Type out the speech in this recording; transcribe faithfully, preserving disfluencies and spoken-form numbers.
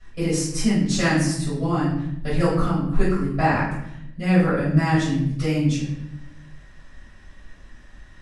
It is ten chances to one, but he'll come quickly back, never imagining the danger.